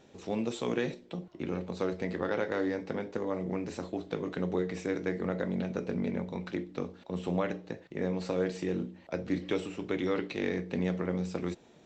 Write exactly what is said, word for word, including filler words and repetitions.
Fondo sobre esto y los responsables tienen que pagar acá evidentemente con algún desajuste, porque no puede ser de que una caminata termine con cripto con su muerte, y debemos saber si él advirtió a su superior que tenía problemas de salud.